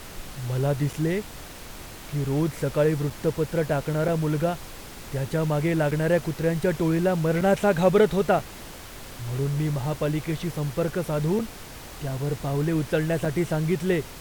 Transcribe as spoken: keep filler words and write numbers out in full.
मला दिसले की रोज सकाळी वृत्तपत्र टाकणारा मुलगा त्याच्या मागे लागणाऱ्या कुत्र्यांच्या टोळीला मरणाचा घाबरत होता. म्हणून मी महापालिकेशी संपर्क साधून त्यावर पावले उचलण्यासाठी सांगितले.